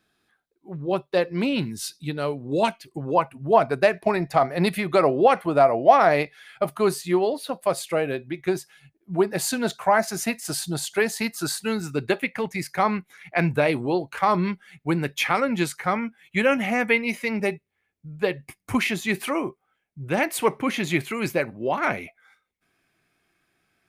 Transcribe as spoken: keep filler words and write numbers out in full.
what that means, you know, what, what, what at that point in time. And if you've got a what without a why, of course, you're also frustrated, because when, as soon as crisis hits, as soon as stress hits, as soon as the difficulties come, and they will come, when the challenges come, you don't have anything that, that pushes you through. That's what pushes you through, is that why.